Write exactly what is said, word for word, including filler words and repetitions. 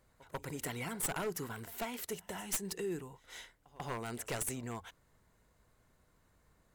op een Italiaanse auto van vijftigduizend euro. Holland Casino.